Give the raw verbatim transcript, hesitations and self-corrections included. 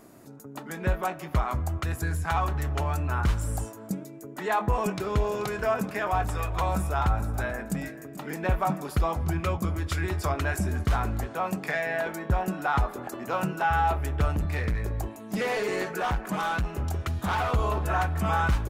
We never give up, this is how they born us. We are bold though, we don't care what to cause us, baby. We never go stop, we no go retreat unless it's done. We don't care, we don't laugh, we don't laugh, we don't care. Yeah, black man, oh black man.